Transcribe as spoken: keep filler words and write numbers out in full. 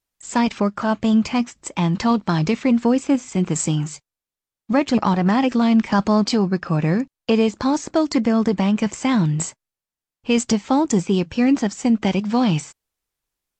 Site for copying texts and told by different voices syntheses. Retro automatic line coupled to a recorder, it is possible to build a bank of sounds. His default is the appearance of synthetic voice.